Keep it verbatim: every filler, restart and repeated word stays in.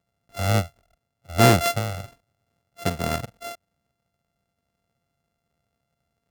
I'm very sorry for that.